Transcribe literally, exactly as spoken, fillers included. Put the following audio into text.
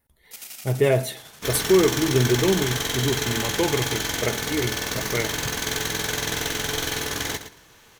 Опять, тоскуя к людям ведомый, идут кинематографы, трактиры, кафе.